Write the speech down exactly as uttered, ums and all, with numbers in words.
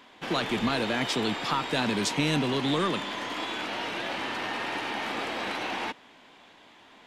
Like it might have actually popped out of his hand a little early.